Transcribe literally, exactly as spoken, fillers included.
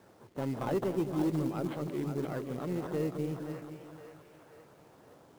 dann weitergegeben, am Anfang eben den eigenen Angestellten.